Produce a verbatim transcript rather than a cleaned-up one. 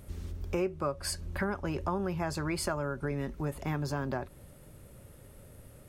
AbeBooks currently only has a reseller agreement with Amazon dot com.